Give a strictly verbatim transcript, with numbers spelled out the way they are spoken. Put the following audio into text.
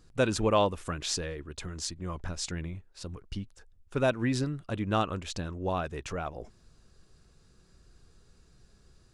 "That is what all the French say," returned Signor Pastrini, somewhat piqued. "For that reason, I do not understand why they travel."